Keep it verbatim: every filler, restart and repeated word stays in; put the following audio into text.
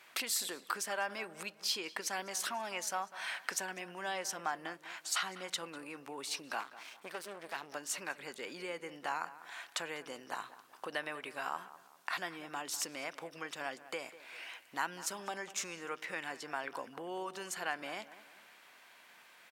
필수적 그 사람의 위치에 그 사람의 상황에서 그 사람의 문화에서 맞는 삶의 적용이 무엇인가 이것을 우리가 한번 생각을 해줘야 이래야 된다 저래야 된다. 그 다음에 우리가 하나님의 말씀에 복음을 전할 때 남성만을 주인으로 표현하지 말고 모든 사람의